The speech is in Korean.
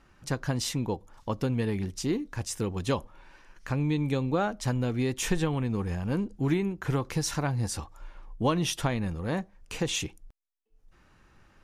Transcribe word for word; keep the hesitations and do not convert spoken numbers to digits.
착한 신곡 어떤 매력일지 같이 들어보죠. 강민경과 잔나비의 최정원이 노래하는 우린 그렇게 사랑해서, 원슈타인의 노래 캐시.